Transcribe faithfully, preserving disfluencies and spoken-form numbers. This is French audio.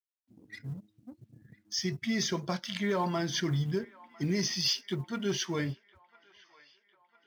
Ses pieds sont particulièrement solides et nécessitent peu de soins.